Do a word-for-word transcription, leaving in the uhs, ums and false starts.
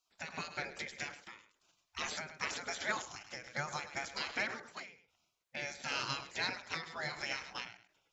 step up and two steps back. That's what, that's what this feels like. It feels like this. My favorite tweet is uh, of Jen McCaffrey of The Athletic.